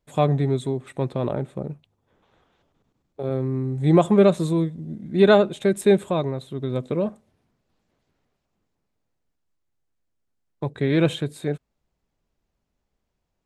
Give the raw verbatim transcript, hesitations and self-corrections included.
Fragen, die mir so spontan einfallen. Ähm, wie machen wir das? Also, jeder stellt zehn Fragen, hast du gesagt, oder? Okay, jeder stellt zehn.